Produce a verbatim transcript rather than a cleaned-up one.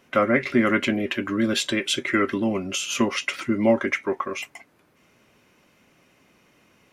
Directly originated real estate secured loans sourced through mortgage brokers.